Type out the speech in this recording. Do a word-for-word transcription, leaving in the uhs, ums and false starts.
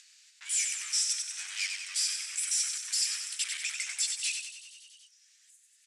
Le sud-ouest est la région qui possède une façade océanique avec l'Atlantique.